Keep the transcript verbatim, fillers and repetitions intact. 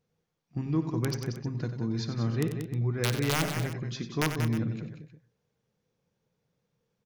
Munduko beste puntako gizon horri gure herria erakutsiko genioke.